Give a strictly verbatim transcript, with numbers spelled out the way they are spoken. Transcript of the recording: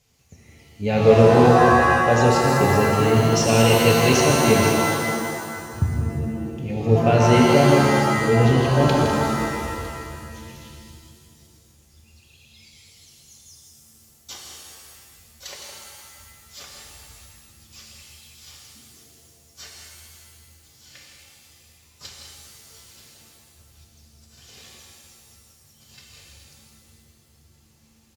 E agora eu vou fazer o seguinte, aqui essa área aqui é três canteiros. Eu vou fazer para depois a gente comprar.